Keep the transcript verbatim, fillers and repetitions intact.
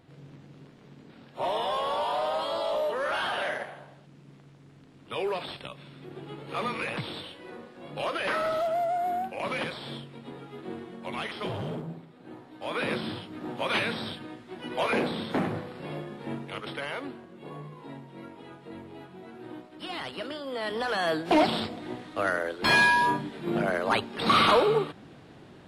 Oh, brother! No rough stuff. None of this. Or this. Or this. Or like so. Or this. Or this. Or this. You understand? Yeah, you mean uh, none of this? Or this? Or like so?